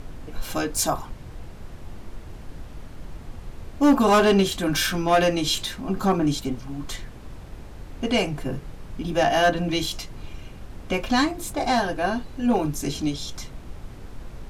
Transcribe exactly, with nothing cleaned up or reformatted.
voll Zorn. O grolle nicht und schmolle nicht und komme nicht in Wut. Bedenke, lieber Erdenwicht, der kleinste Ärger lohnt sich nicht.